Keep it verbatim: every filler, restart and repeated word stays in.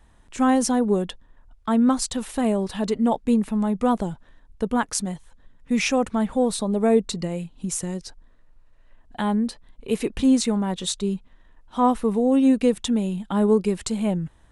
Try as I would, I must have failed had it not been for my brother, the blacksmith, who shod my horse on the road today, he said. And, if it please your Majesty, half of all you give to me I will give to him,